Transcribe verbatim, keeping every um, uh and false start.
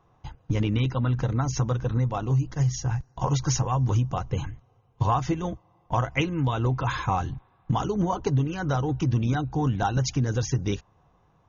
यानी नेक अमल करना सब्र करने वालों ही का हिस्सा है और उसका सवाब वही पाते हैं। गाफिलों और इल्म वालों का हाल। मालूम हुआ कि दुनियादारों की दुनिया को लालच की नजर से देख